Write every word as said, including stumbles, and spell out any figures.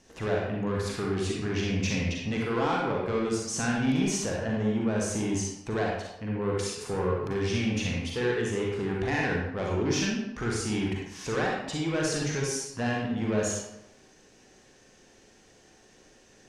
threat and works for regime change. Nicaragua goes Sandinista, and the U S sees threat and works for regime change. There is a clear pattern. Revolution, perceived threat to U S interests, then U S